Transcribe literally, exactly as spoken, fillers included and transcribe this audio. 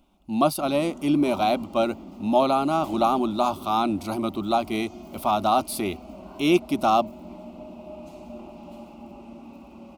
مسئلہ علم غیب پر مولانا غلام اللہ خان رحمۃ اللہ کے افادات سے ایک کتاب